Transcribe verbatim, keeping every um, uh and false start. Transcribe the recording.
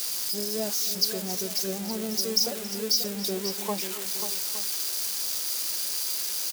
ibi byashinzwe na Radio Nkurunziza, ibi byose yongeye gukora